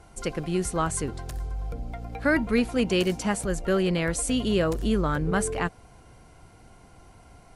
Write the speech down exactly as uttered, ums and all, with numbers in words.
domestic abuse lawsuit. Heard briefly dated Tesla's billionaire C E O Elon Musk after